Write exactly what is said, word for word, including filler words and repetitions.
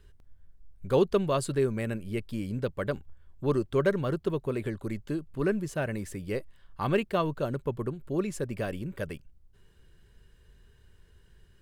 கவுதம் வாசுதேவ் மேனன் இயக்கிய இந்தப் படம் ஒரு தொடர் மருத்துவக் கொலைகள் குறித்து புலன் விசாரணை செய்ய அமெரிக்காவுக்கு அனுப்பப்படும் போலீஸ் அதிகாரியின் கதை.